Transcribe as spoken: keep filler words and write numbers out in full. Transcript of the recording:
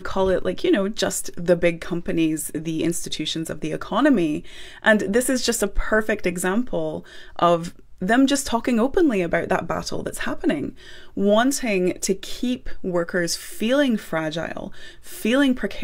call it like, you know, just the big companies, the institutions of the economy. And this is just a perfect example of them just talking openly about that battle that's happening, wanting to keep workers feeling fragile, feeling precarious,